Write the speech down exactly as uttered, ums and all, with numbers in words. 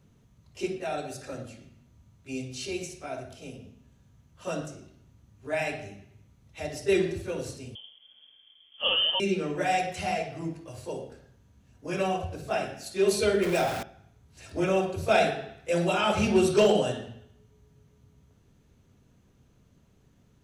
kicked out of his country, being chased by the king, hunted, ragged, had to stay with the Philistines, leading a ragtag group of folk. Went off to fight, still serving God. Went off to fight, and while he was going,